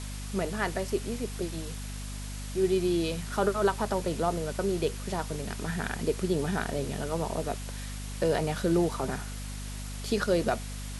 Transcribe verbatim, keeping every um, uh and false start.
เหมือนผ่านไปสิบยี่สิบปีอยู่ดีๆเขาโดนลักพาตัวไปอีกรอบหนึ่งแล้วก็มีเด็กผู้ชายคนหนึ่งอะมาหาเด็กผู้หญิงมาหาอะไรเงี้ยแล้วก็บอกว่าแบบเอออันนี้คือลูกเขานะที่เคยแบบ